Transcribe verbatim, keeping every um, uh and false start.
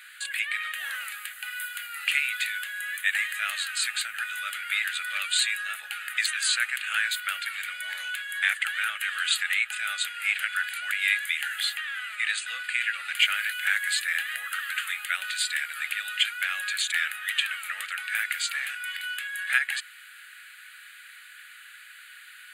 peak in the world. K E two, at eight thousand six hundred eleven meters above sea level, is the second highest mountain in the world, after Mount Everest at eight thousand eight hundred forty-eight meters. It is located on the China-Pakistan border between Baltistan and the Gilgit-Baltistan region of northern Pakistan. Pakistan